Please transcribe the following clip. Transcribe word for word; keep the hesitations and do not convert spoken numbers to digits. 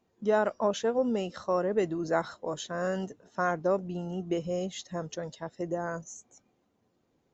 گر عاشق و میخواره به دوزخ باشند فردا بینی بهشت همچون کف دست.